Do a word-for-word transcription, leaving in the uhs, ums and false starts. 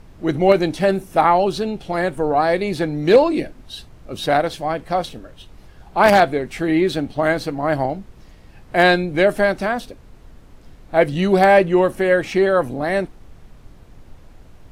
With more than ten thousand plant varieties and millions of satisfied customers. I have their trees and plants at my home, and they're fantastic. Have you had your fair share of land